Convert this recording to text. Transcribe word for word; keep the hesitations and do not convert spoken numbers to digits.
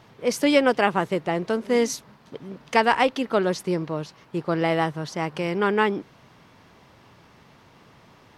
Estoy en otra faceta, entonces cada, hay que ir con los tiempos y con la edad, o sea que no, no hay...